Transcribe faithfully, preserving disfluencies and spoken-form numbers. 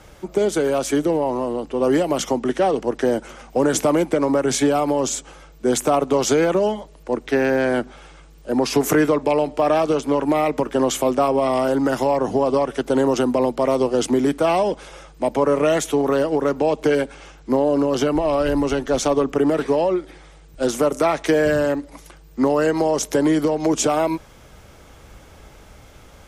Antes eh, ha sido todavía más complicado porque honestamente no merecíamos de estar dos cero porque hemos sufrido el balón parado, es normal porque nos faltaba el mejor jugador que tenemos en balón parado que es Militao, ma por el resto un, re, un rebote, no nos hemos, hemos encasado el primer gol. Es verdad que no hemos tenido mucha hambre.